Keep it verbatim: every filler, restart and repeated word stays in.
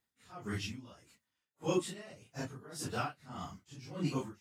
coverage you like. Quote today at Progressive dot com to join the over